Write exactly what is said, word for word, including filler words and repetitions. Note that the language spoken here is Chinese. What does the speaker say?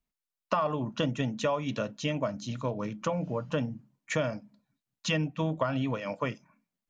大陆证券交易的监管机构为中国证券监督管理委员会。